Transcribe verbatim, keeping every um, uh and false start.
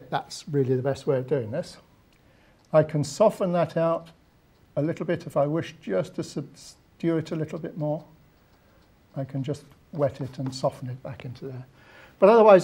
That's really the best way of doing this. I can soften that out a little bit if I wish, just to subdue it a little bit more. I can just wet it and soften it back into there. But otherwise,